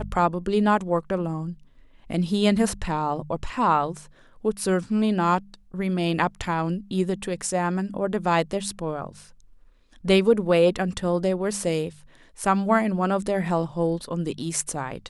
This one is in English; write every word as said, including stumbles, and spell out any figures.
probably not worked alone, and he and his pal or pals would certainly not remain uptown either to examine or divide their spoils. They would wait until they were safe, somewhere in one of their hellholes on the east side.